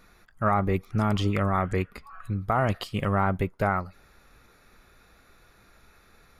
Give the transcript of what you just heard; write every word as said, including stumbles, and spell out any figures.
Arabic, Najdi Arabic, and Baraki Arabic dialect.